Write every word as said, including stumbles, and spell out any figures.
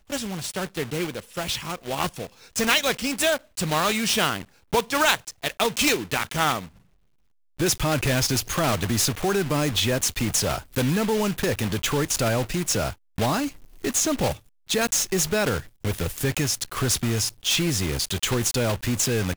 Who doesn't want to start their day with a fresh, hot waffle? Tonight, La Quinta, tomorrow you shine. Book direct at L Q dot com. This podcast is proud to be supported by Jets Pizza, the number one pick in Detroit-style pizza. Why? It's simple. Jets is better. With the thickest, crispiest, cheesiest Detroit-style pizza in the